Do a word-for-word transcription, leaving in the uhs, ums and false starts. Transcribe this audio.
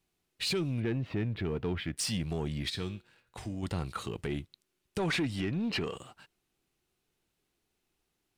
圣人贤者都是寂寞一生，枯淡可悲，倒是隐者